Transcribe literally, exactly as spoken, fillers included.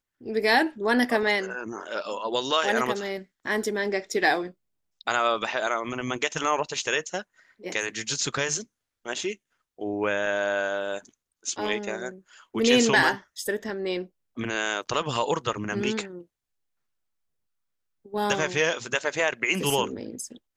بجد، وانا كمان. آه، والله وانا انا مت... كمان عندي مانجا كتير قوي. انا بحب، انا من المانجات اللي انا رحت اشتريتها يس. كانت جوجوتسو كايزن. ماشي. و اسمه ايه كان؟ اه. وتشين منين سومان. بقى اشتريتها منين؟ من طلبها اوردر من امريكا. امم. دفع واو. فيها دافع فيها أربعين This is دولار. amazing.